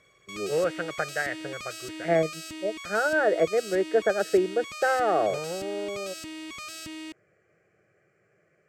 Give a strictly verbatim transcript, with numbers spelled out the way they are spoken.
Oh, sangat pandai, sangat bagus. And then, ha, and then mereka sangat famous tau. Oh.